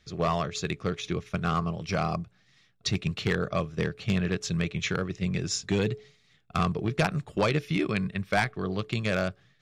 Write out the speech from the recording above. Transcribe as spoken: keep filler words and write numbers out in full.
as well. Our city clerks do a phenomenal job taking care of their candidates and making sure everything is good. Um, but we've gotten quite a few. And in fact, we're looking at a